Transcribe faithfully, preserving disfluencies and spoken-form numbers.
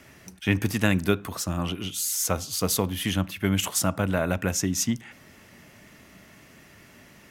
J'ai une petite anecdote pour ça, hein. Je- je- ça. Ça sort du sujet un petit peu, mais je trouve sympa de la, la placer ici.